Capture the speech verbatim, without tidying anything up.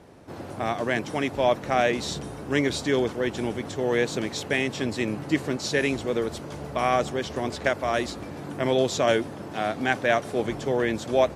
Uh, around twenty-five kays, Ring of Steel with Regional Victoria, some expansions in different settings, whether it's bars, restaurants, cafes, and we'll also uh, map out for Victorians what